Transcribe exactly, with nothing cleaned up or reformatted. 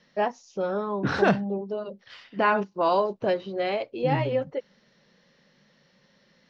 Coração, como o mundo dá voltas, né? E aí eu